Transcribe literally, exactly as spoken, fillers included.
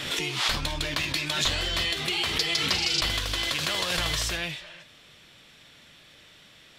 Come on, baby, be my jalebi, baby. You know what I'ma say.